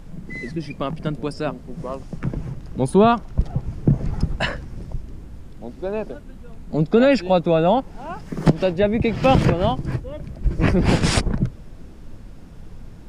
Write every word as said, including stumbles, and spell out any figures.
Est-ce que je suis pas un putain de poissard? Bonsoir. On te connaît toi. On te connaît je crois toi, non? On t'a déjà vu quelque part toi, non?